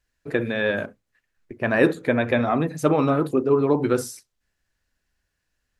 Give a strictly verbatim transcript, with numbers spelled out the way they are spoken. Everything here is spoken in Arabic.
كان كان هيدخل كان كان عاملين حسابهم انه هيدخل الدوري الاوروبي بس.